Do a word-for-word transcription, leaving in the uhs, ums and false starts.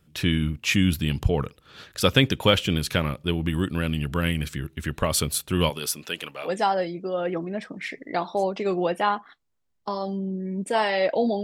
to choose the important? Because I think the question is kind of that will be rooting around in your brain if you're if you're processing through all this and thinking about it. 国家的一个有名的城市，然后这个国家，嗯，在欧盟